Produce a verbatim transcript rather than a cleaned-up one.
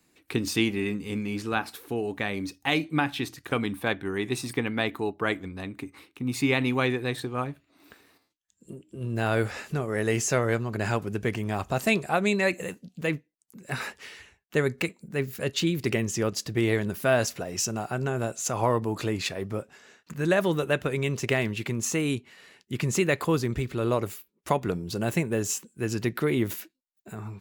conceded in, in these last four games. Eight matches to come in February. This is going to make or break them then. Can, can you see any way that they survive? No, not really. Sorry, I'm not going to help with the bigging up. I think, I mean, they, they've... They're, they've achieved against the odds to be here in the first place. And I, I know that's a horrible cliche, but the level that they're putting into games, you can see you can see they're causing people a lot of problems. And I think there's there's a degree of, oh